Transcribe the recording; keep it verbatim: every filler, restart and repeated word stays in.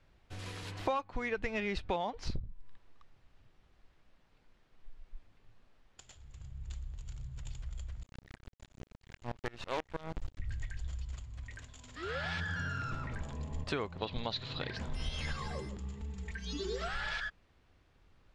Fuck hoe je dat ding respawnt. Oké, is open. Tuurlijk, ik was mijn masker vergeten.